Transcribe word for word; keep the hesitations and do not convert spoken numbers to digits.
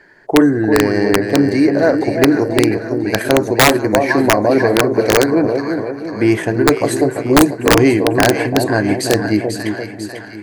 كل كام دقيقة كوبلين أغنية بيدخلهم في بعض، بيمشيهم مع بعض، بيعملوا بتوازن، بيخلوا لك أصلا في مود رهيب. أنا بحب أسمع الميكسات دي.